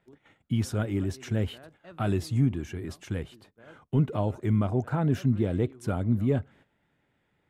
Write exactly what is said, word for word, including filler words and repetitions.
Israel ist schlecht, alles Jüdische ist schlecht. Und auch im marokkanischen Dialekt sagen wir: